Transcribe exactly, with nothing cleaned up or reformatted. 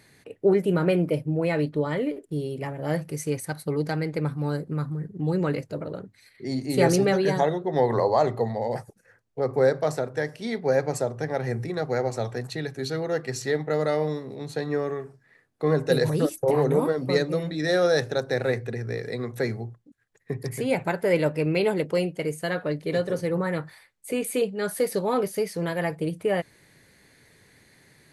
últimamente es muy habitual y la verdad es que sí, es absolutamente más, mo- más mo- muy molesto, perdón. Y, y Sí, a yo mí me siento que es había... algo como global, como pues puede pasarte aquí, puede pasarte en Argentina, puede pasarte en Chile. Estoy seguro de que siempre habrá un, un señor con el teléfono a todo Egoísta, ¿no? volumen viendo un Porque video de extraterrestres de, en Facebook. sí, aparte de lo que menos le puede interesar a cualquier otro ser humano. Sí, sí, no sé, supongo que sí, es una característica